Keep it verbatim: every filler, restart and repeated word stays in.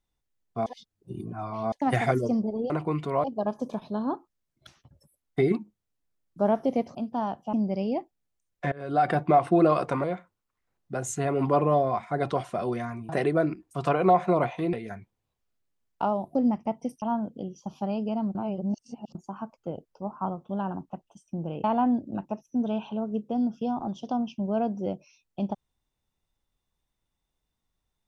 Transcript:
ف آه، رحت هي مكتبة حلوة. اسكندرية، أنا كنت رايح جربت تروح لها؟ فين؟ جربت تدخل انت في اسكندرية؟ آه لا، كانت مقفولة وقت ما رايح، بس هي من بره حاجة تحفة أوي يعني. تقريبا في طريقنا واحنا رايحين يعني. او كل مكتبة اسكندرية السفرية جاية من رأيي، انصحك ت- تروح على طول على مكتبة اسكندرية. فعلا مكتبة اسكندرية حلوة جدا، وفيها أنشطة مش مجرد انت